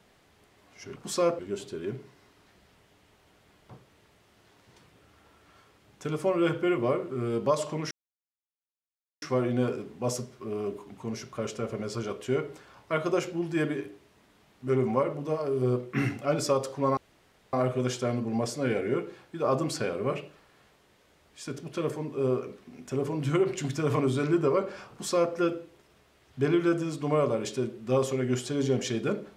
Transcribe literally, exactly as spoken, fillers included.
Şöyle bu saat göstereyim. Telefon rehberi var. Bas konuş var. Yine basıp konuşup karşı tarafa mesaj atıyor. Arkadaş bul diye bir bölüm var. Bu da aynı saati kullanan arkadaşlarını bulmasına yarıyor. Bir de adım sayar var. İşte bu telefon, e, telefon diyorum çünkü telefon özelliği de var. Bu saatle belirlediğiniz numaralar, işte daha sonra göstereceğim şeyden